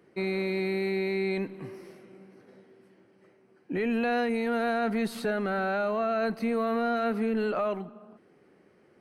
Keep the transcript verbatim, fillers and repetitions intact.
لله ما في السماوات وما في الأرض